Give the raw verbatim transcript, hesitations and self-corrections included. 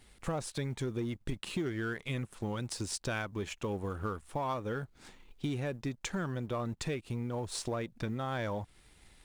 Trusting to the peculiar influence established over her father, he had determined on taking no slight denial.